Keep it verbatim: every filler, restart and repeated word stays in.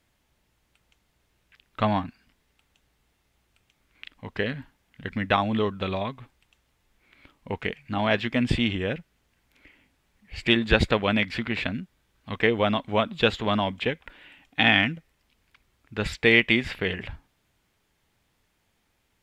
Come on. Okay, let me download the log. Okay, now as you can see here, still just a one execution. Okay, one, one just one object, and the state is failed.